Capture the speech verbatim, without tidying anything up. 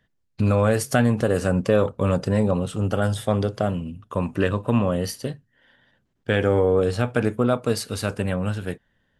no es tan interesante o, o no tiene, digamos, un trasfondo tan complejo como este, pero esa película, pues, o sea, tenía unos efectos